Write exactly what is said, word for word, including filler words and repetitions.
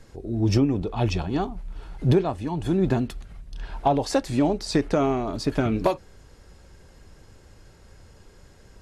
aux djounoud algériens de la viande venue d'Inde. Alors cette viande, c'est un, c'est un